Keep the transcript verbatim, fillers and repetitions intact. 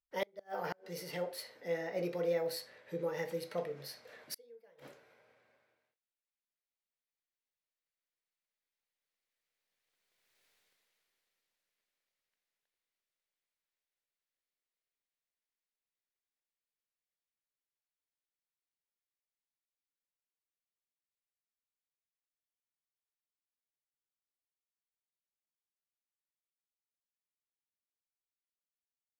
and uh, I hope this has helped uh, anybody else who might have these problems. See you again.